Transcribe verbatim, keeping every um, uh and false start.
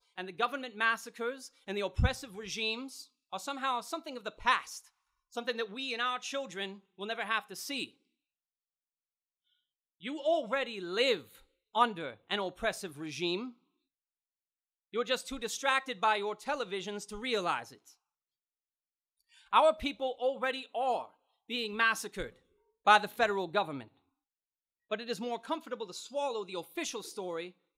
and the government massacres and the oppressive regimes are somehow something of the past, something that we and our children will never have to see. You already live under an oppressive regime. You're just too distracted by your televisions to realize it. Our people already are being massacred by the federal government. But it is more comfortable to swallow the official story